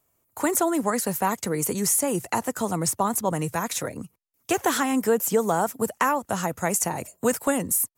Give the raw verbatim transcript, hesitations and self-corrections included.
Quince only works with factories that use safe, ethical, and responsible manufacturing. Get the high-end goods you'll love without the high price tag with Quince.